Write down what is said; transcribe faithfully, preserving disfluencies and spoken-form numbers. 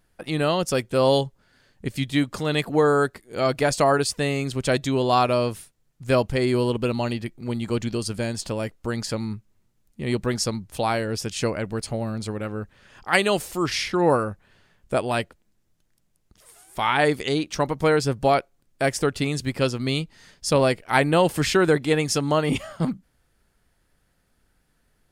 You know, it's like they'll, if you do clinic work, uh, guest artist things, which I do a lot of, they'll pay you a little bit of money to, when you go do those events to like bring some, you know, you'll bring some flyers that show Edwards horns or whatever. I know for sure that like five, eight trumpet players have bought X thirteens because of me. So like, I know for sure they're getting some money.